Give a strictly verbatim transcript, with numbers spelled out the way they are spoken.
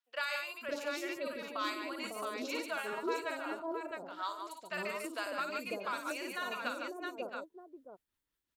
driving प्रशिक्षण घेवपी बायल मनीस समजीत दोळ्या मुखार ताका हांव चुकता तें सुदारपाक लेगीत पासियेंस ना तिका